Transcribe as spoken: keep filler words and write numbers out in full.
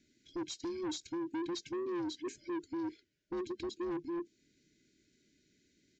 Trotz der Austrocknung des Tunnels wie Franke wurde das Leben